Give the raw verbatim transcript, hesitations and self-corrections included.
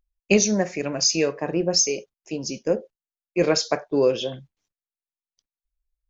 És una afirmació que arriba a ser, fins i tot, irrespectuosa.